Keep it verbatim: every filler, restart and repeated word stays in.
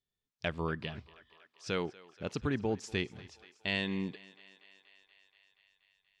ever again. So that's a pretty bold statement. And